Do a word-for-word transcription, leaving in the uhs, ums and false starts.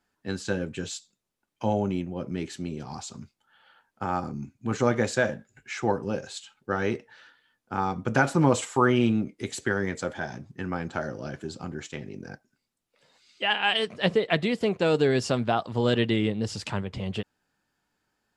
instead of just owning what makes me awesome. Um, which, like I said, short list, right? Um, but that's the most freeing experience I've had in my entire life, is understanding that. Yeah, I, I think I do think though there is some val- validity, and this is kind of a tangent,